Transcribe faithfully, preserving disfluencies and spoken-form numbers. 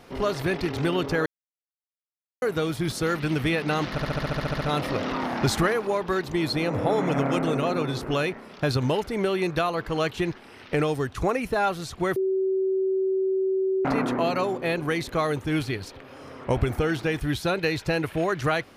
plus vintage military are those who served in the Vietnam conflict. The Strand Warbirds Museum, home of the Woodland Auto Display, has a multi-million dollar collection and over twenty thousand square feet vintage auto and race car enthusiasts. Open Thursday through Sundays ten to four. Drag